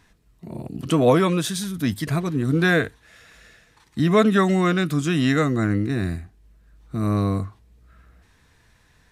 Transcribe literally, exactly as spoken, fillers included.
어, 좀 어이없는 실수도 있긴 하거든요. 근데 이번 경우에는 도저히 이해가 안 가는 게, 어,